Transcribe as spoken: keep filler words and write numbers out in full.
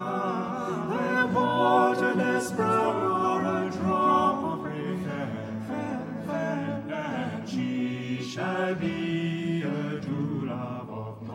And waterless brow a drop of rain, and she shall be a true love of